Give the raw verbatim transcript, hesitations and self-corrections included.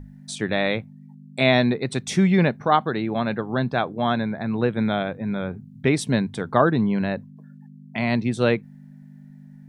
yesterday, and it's a two-unit property. You wanted to rent out one and, and live in the in the basement or garden unit, and he's like,